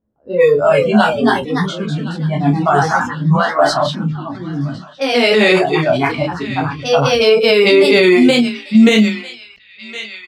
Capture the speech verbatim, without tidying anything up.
Øh, nej, nej, nej, nej, bare sammen. Nu er det også også. Øh, øh, jeg kan ikke. Men, men, men,